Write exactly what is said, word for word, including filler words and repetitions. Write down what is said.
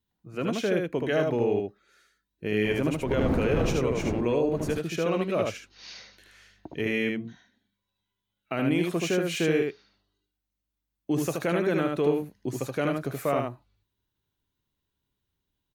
זה מה שפוגע בו, זה מה שפוגע בקריירה שלו, שהוא לא מצליח להישאר למגרש. אני חושב שהוא שחקן הגנה טוב, הוא שחקן התקפה